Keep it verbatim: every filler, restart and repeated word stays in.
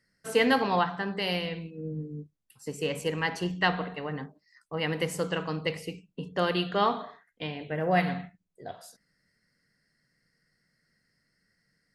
Siendo como bastante, mm, no sé si decir machista, porque bueno, obviamente es otro contexto hi- histórico, eh, pero bueno, los,